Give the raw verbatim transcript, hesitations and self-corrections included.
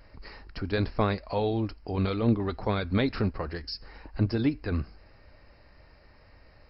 to identify old or no longer required matron projects and delete them.